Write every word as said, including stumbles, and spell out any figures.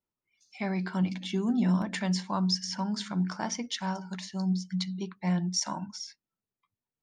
Harry Connick Junior transforms songs from classic childhood films into big band songs.